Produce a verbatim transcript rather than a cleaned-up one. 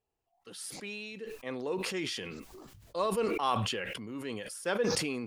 The speed and location of an object moving at seventeen